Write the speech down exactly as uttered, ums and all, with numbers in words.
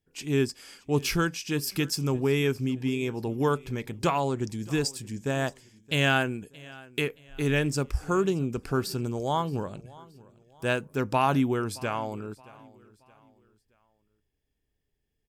is, well, church just gets in the way of me being able to work, to make a dollar, to do this, to do that, and it it ends up hurting the person in the long run, that their body wears down or